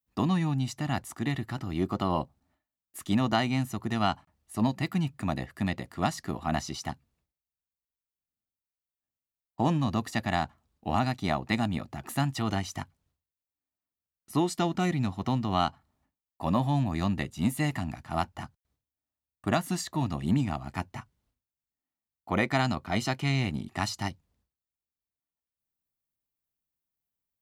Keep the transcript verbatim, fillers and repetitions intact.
どのようにしたら作れるかということを、月の大原則ではそのテクニックまで含めて詳しくお話しした。本の読者からおはがきやお手紙をたくさん頂戴した。そうしたお便りのほとんどは、この本を読んで人生観が変わった。プラス思考の意味が分かった。これからの会社経営に生かしたい。